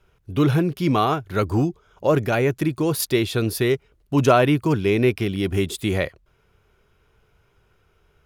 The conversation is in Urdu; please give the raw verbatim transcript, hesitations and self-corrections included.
دلہن کی ماں رگھو اور گایتری کو اسٹیشن سے پجاری کو لینے کے لیے بھیجتی ہے۔